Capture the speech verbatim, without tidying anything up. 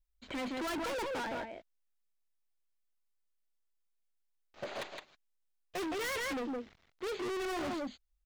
Test to identify it. Exactly! This mineral is